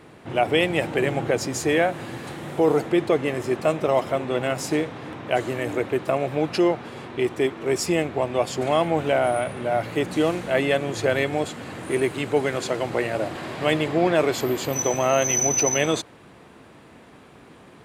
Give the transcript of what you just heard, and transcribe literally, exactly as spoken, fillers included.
Las venias, esperemos que así sea, por respeto a quienes están trabajando en ACE, a quienes respetamos mucho. Este, recién cuando asumamos la, la gestión, ahí anunciaremos el equipo que nos acompañará. No hay ninguna resolución tomada, ni mucho menos.